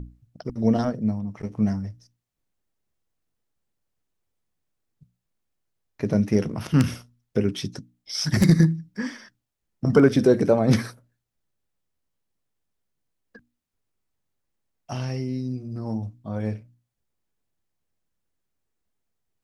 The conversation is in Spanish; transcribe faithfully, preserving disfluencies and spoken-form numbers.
¿Alguna vez? No, no creo que una vez. Qué tan tierno. Peluchito. ¿Un peluchito de qué tamaño? Ay, no. A ver.